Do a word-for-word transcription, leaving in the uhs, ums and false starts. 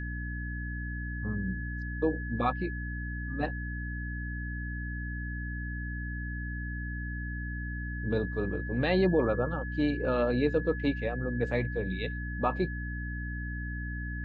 हुँ, तो बाकी मैं बिल्कुल, बिल्कुल। मैं ये बोल रहा था ना कि अ, ये सब तो ठीक है, हम लोग डिसाइड कर लिए। बाकी